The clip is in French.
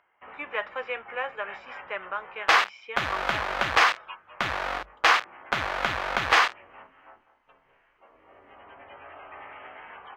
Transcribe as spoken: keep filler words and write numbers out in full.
occupe la troisième place dans le système bancaire haïtien en termes de...